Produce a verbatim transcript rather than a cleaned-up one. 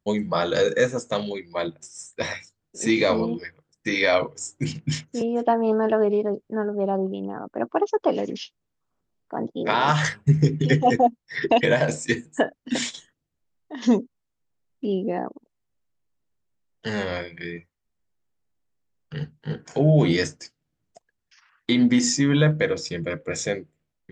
Muy mala, esa está muy mala. Sigamos, Sí, mejor, sigamos. sí, yo también no lo hubiera, no lo hubiera adivinado, pero por eso te lo dije. Continuemos. Ah, gracias. Sigamos. A ver. Mm, mm. Uy, este. Invisible, pero siempre presente.